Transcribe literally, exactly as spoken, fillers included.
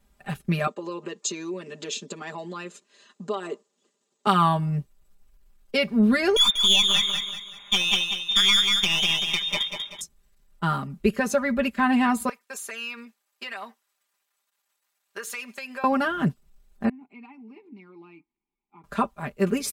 F me up a little bit too, in addition to my home life. But um, it really, um, because everybody kind of has like the same, you know, the same thing going on. And, and I live near like a couple, at least